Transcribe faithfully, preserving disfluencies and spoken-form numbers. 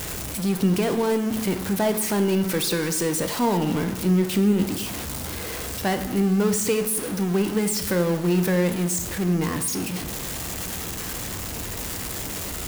If you can get one, it provides funding for services at home or in your community. But in most states, the wait list for a waiver is pretty nasty.